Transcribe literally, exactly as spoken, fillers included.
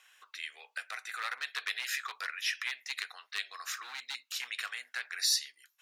motivo è particolarmente benefico per recipienti che contengono fluidi chimicamente aggressivi.